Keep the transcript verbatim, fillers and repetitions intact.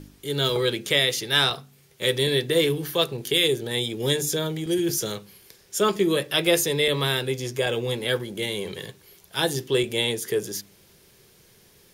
you know, really cashing out. At the end of the day, who fucking cares, man? You win some, you lose some. Some people, I guess in their mind, they just got to win every game, man. I just play games because it's